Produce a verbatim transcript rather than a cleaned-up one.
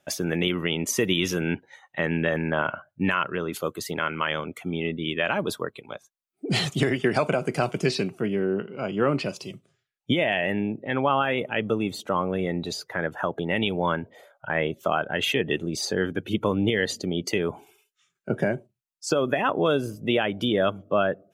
in the neighboring cities and and then uh, not really focusing on my own community that I was working with. You're you're helping out the competition for your uh, your own chess team. Yeah, and and while I, I believe strongly in just kind of helping anyone, I thought I should at least serve the people nearest to me too. Okay. So that was the idea, but